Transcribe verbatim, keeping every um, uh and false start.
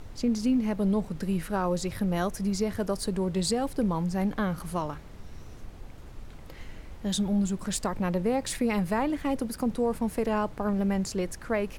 Sindsdien hebben nog drie vrouwen zich gemeld die zeggen dat ze door dezelfde man zijn aangevallen. Er is een onderzoek gestart naar de werksfeer en veiligheid op het kantoor van federaal parlementslid Craig